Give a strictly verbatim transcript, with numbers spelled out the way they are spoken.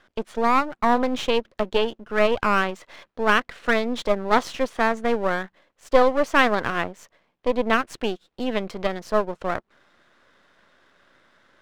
its long almond-shaped agate gray eyes, black-fringed and lustrous as they were, still were silent eyes. They did not speak, even to Denis Oglethorpe.